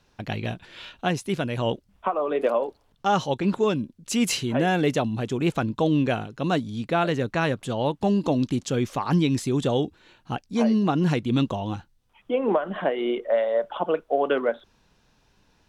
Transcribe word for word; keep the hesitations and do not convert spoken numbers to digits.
計嘅。哎 Stephen 你好 ，Hello 你哋好。啊何警官，之前咧你就唔係做呢份工噶，咁啊而家咧就加入咗公共秩序反應小組，吓英文係點樣講啊？英文係誒、uh, Public Order Response。